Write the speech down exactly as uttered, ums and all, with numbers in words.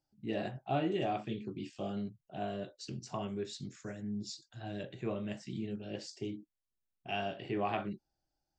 Yeah, uh, yeah, I think it'll be fun. Uh, some time with some friends uh, who I met at university, uh, who I haven't.